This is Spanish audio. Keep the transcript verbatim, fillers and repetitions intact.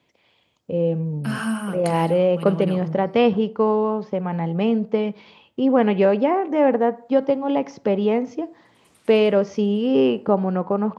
em, Ah, crear claro. eh, Bueno, contenido bueno. estratégico semanalmente. Y bueno, yo ya de verdad, yo tengo la experiencia, pero sí, como no conozco